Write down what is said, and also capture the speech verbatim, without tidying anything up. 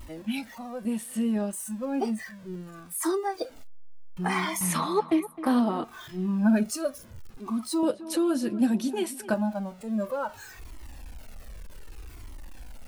猫ですよ。すごいです。そんなに、うん、えー、そうですか。うん、なんか一応ご長長寿なんかギネスかなんか載ってるのが